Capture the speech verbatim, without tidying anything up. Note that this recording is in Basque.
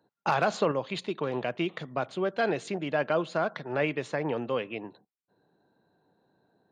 Arazo logistikoengatik batzuetan ezin dira gauzak nahi bezain ondo egin.